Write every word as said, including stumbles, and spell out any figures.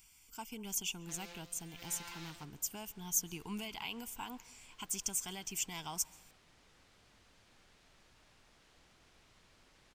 Du hast ja schon gesagt, du hattest deine erste Kamera mit zwölf, dann hast du die Umwelt eingefangen. Hat sich das relativ schnell raus